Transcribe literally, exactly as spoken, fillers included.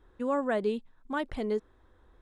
You are ready. My pen is